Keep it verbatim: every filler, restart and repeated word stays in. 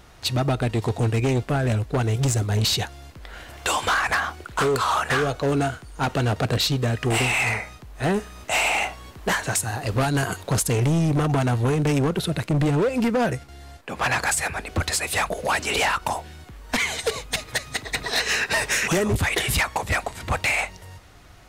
Chibaba katika Konde Gang pale alikuwa anaigiza maisha. Ndio maana akaona hiyo akaona hapa napata shida tu. Eh? Eh? Eh. Na sasa eh bwana kwa staili mambo yanavyoenda hii watu watakimbia wengi pale. Ndio maana akasema nipoteze vyangu kwa ajili yako. Yaani faida vyako vyangu vipotee.